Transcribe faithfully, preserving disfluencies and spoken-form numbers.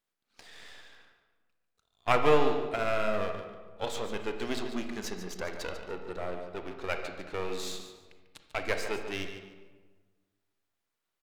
I will uh, also admit that there is a weakness in this data that, that, I've, that we've collected, because I guess that the